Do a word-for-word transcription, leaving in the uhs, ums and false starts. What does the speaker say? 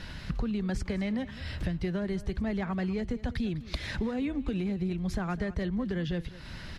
كل مسكن في انتظار استكمال عمليات التقييم. ويمكن لهذه المساعدات المدرجة في